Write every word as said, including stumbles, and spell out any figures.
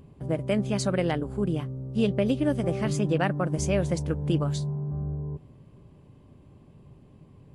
Advertencia sobre la lujuria y el peligro de dejarse llevar por deseos destructivos.